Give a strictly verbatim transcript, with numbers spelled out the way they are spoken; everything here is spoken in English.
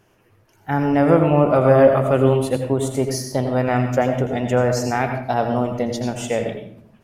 I am never more aware of a room's acoustics than when I am trying to enjoy a snack I have no intention of sharing.